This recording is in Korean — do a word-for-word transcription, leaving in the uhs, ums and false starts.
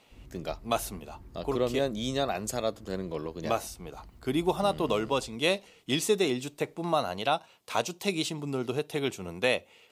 맞습니다. 아, 그러면 이 년 안 살아도 되는 걸로 그냥. 맞습니다. 그리고 하나 음. 또 넓어진 게 일 세대 일 주택뿐만 아니라 다주택이신 분들도 혜택을 주는데